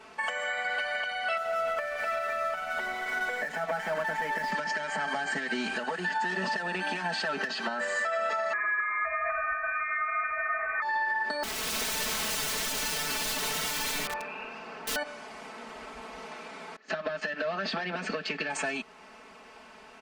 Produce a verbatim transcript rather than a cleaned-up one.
さんばん線お待たせいたしました。さんばん線より上り普通列車売れ行きが発車をいたします。さんばん線ドアが閉まります。ご注意ください。